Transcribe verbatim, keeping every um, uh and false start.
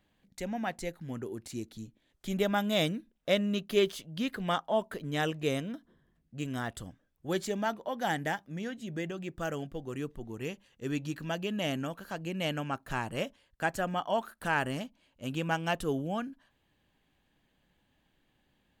Temo matek mondo otieki. Kinde mang'eny en nikech gik ma ok nyal geng' gi ng'ato. Weche mag oganda miyo ji bedo gi paro mopogore opogore e wi gik ma gineno kaka gineno makare kata ma ok kare e ngima ng'ato owuon.